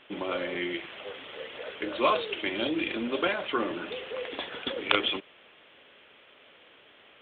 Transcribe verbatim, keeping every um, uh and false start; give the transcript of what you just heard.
my exhaust fan in the bathroom. We have some